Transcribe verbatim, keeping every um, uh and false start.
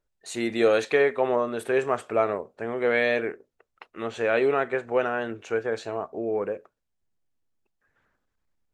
Sí, tío, es que como donde estoy es más plano. Tengo que ver, no sé, hay una que es buena en Suecia que se llama Uore.